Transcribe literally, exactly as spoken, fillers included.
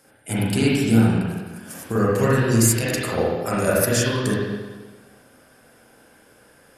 and Gig Young were reportedly skeptical on the official de-